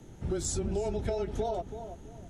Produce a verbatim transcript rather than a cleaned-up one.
with some normal colored cloth.